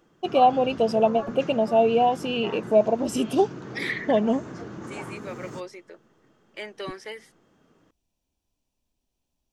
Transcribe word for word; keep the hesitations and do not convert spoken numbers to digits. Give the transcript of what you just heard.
te quedan bonitos, solamente que no sabía si fue a propósito o no. Sí, sí, fue a propósito. Entonces,